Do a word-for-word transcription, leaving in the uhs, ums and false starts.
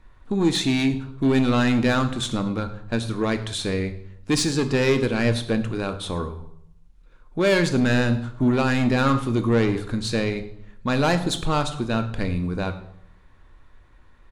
Who is he who in lying down to slumber has the right to say, "This is a day that I have spent without sorrow"? Where is the man who lying down for the grave can say, "My life is passed without pain, without